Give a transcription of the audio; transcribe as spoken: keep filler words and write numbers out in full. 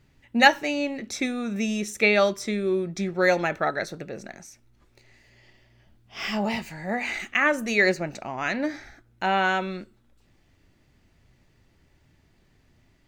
Nothing to the scale to derail my progress with the business. However, as the years went on, um,